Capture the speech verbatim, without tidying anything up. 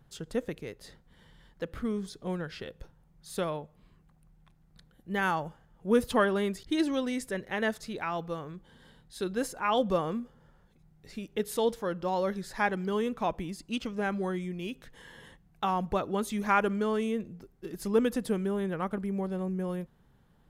certificate that proves ownership. So now with Tory Lanez, he's released an N F T album. So this album, he it sold for a dollar. He's had a million copies. Each of them were unique. Um, but once you had a million, it's limited to a million. They're not going to be more than a million.